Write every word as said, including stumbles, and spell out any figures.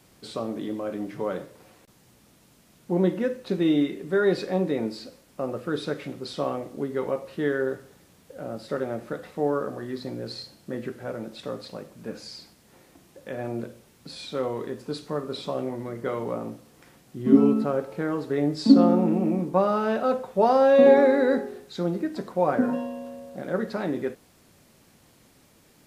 a song that you might enjoy. When we get to the various endings on the first section of the song, we go up here, uh, starting on fret four, and we're using this major pattern that starts like this. And so it's this part of the song when we go, um, Yuletide carols being sung by a choir. So when you get to choir, and every time you get